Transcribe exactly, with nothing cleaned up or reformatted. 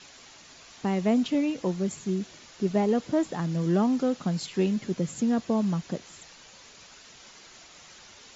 By venturing overseas, developers are no longer constrained to the Singapore markets.